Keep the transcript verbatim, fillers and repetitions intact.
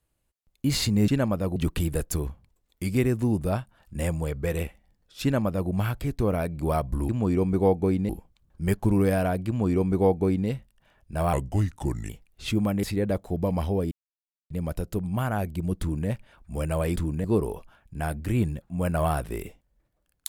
Ici nĩ ciĩna mathagu njũkĩ ithatũ, igĩrĩ thutha na ĩmwe mbere. Ciĩna mathagu mahakĩtwo rangi wa blue mũirũ mĩgongo-inĩ, mĩkururo ya rangi mũirũ mĩgongo-inĩ na wa ngoikoni. Ciuma nĩ cirenda kũmba mahũa-inĩ matatũ ma rangi mũtune mwena wa itune igũrũ na green mwena wa thĩ.